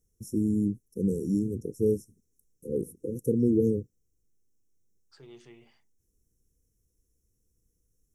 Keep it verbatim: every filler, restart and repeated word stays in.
sí, de Medellín, entonces ay, va a estar muy bueno. Sí, sí.